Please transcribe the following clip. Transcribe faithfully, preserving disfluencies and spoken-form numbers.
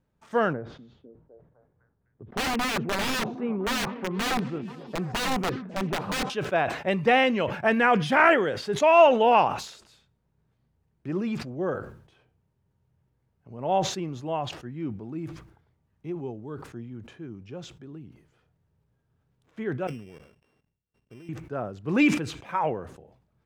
furnace. The point is, we're all seem left from Moses and David and Jehoshaphat and Daniel and now Jairus. It's all lost. Belief worked. And when all seems lost for you, belief, it will work for you too. Just believe. Fear doesn't work. Belief does. Belief is powerful.